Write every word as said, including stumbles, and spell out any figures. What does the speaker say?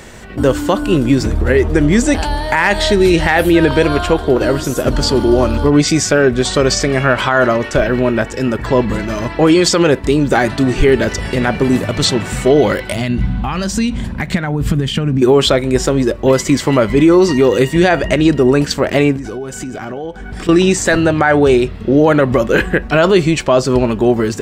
The fucking music, right? The music actually had me in a bit of a chokehold ever since episode one, where we see Sarah just sort of singing her heart out to everyone that's in the club right now. Or even some of the themes that I do hear that's in, I believe, episode four. And honestly, I cannot wait for this show to be over so I can get some of these O S Ts for my videos. Yo, if you have any of the links for any of these O S Ts at all, please send them my way, Warner brother. Another huge positive I want to go over is the